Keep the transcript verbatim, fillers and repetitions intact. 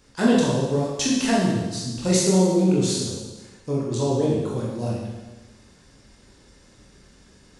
Anatole brought two candles and placed them on the windowsill, though it was already quite light.